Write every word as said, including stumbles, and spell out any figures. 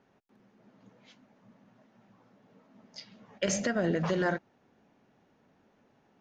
Este ballet de larga